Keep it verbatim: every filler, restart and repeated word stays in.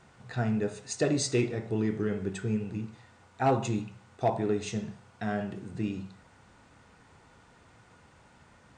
kind of steady state equilibrium between the algae population and the